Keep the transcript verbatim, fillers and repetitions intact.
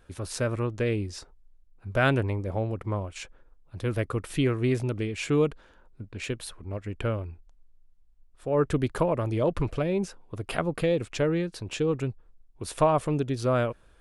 for several days, abandoning the homeward march until they could feel reasonably assured that the ships would not return. For to be caught on the open plains with a cavalcade of chariots and children was far from the desire